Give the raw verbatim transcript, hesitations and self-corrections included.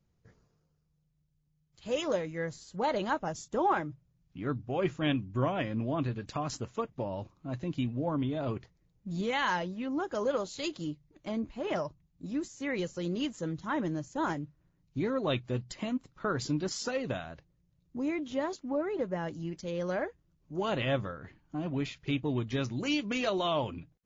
Taylor, you're sweating up a storm. Your boyfriend Brian wanted to toss the football. I think he wore me out. Yeah, you look a little shaky and pale. You seriously need some time in the sun. You're like the tenth person to say that. We're just worried about you, Taylor. Whatever. I wish people would just leave me alone.